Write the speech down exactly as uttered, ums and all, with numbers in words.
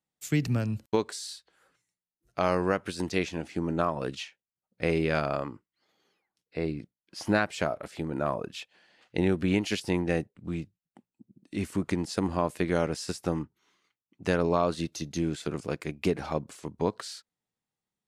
Friedman. Books are a representation of human knowledge, a um, a snapshot of human knowledge. And it'll be interesting that we, if we can somehow figure out a system that allows you to do sort of like a GitHub for books,